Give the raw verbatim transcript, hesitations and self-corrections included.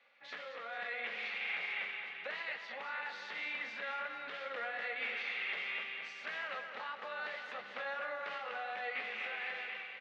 That's why she's underage. Santa Papa, it's a federal